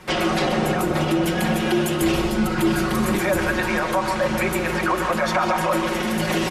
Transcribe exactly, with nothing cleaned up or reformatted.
Die Pferde sind in ihren Boxen in wenigen Sekunden von der Start erfolgt.